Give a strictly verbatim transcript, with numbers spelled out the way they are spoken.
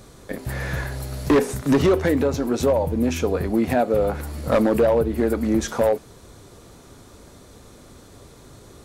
If the heel pain doesn't resolve initially, we have a, a modality here that we use called